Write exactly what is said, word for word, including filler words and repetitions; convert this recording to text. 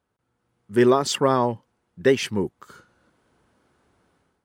Vilasrao Deshmukh.